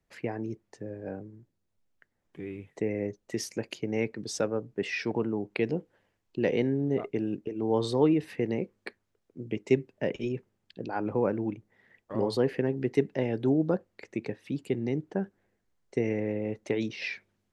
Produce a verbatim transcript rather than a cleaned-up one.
يعني ت... ايه. ت... تسلك هناك بسبب الشغل وكده، لأن اه. ال... الوظائف هناك بتبقى ايه، اللي على اللي هو قالولي، اه. الوظائف هناك بتبقى يا دوبك تكفيك ان انت ت... تعيش.